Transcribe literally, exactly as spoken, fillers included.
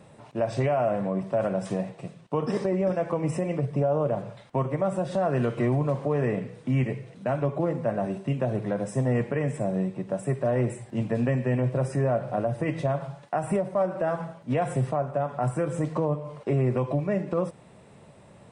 La llegada de Movistar a la ciudad de Esquel. ¿Por qué pedía una comisión investigadora? Porque más allá de lo que uno puede ir dando cuenta en las distintas declaraciones de prensa desde que Taceta es intendente de nuestra ciudad a la fecha, hacía falta y hace falta hacerse con eh, documentos